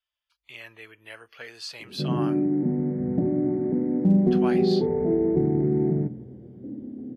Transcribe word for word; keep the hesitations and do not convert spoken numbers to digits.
and they would never play the same song twice.